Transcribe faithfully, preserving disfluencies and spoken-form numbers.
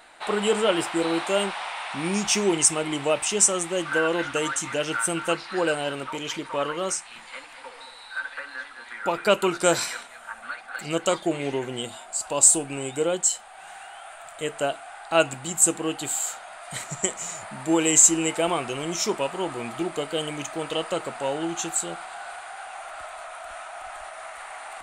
продержались первый тайм. Ничего не смогли вообще создать, до ворот дойти. Даже центр поля, наверное, перешли пару раз. Пока только на таком уровне способны играть. Это отбиться против более сильной команды. Но ничего, попробуем. Вдруг какая-нибудь контратака получится.